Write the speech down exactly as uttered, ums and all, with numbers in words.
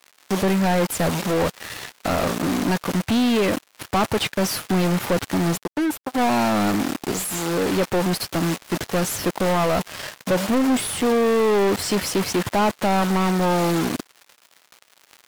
зберігається або е, на компі, папочка з моїми фотками з дитинства, з, я повністю там відкласифікувала бабусю, всіх-всіх-всіх, тата, маму,